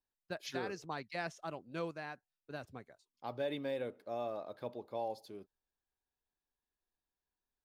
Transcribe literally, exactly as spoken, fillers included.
That sure. that is my guess. I don't know that, but that's my guess. I bet he made a uh, a couple of calls to